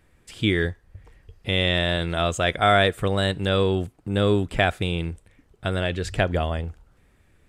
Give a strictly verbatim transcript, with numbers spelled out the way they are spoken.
here. And I was like, all right, for Lent, no no caffeine. And then I just kept going.